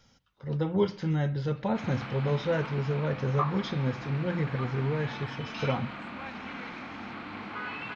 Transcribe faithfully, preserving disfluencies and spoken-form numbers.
Продовольственная безопасность продолжает вызывать озабоченность у многих развивающихся стран.